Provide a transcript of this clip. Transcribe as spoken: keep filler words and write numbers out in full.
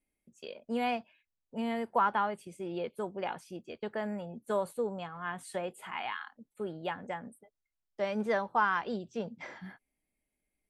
节，因为因为刮刀其实也做不了细节，就跟你做素描啊、水彩啊不一样这样子。对，你只能画意境。